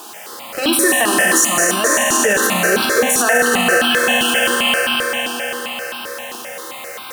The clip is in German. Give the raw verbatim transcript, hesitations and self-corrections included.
Diese Senderzäune dürfen nicht bezahlt werden.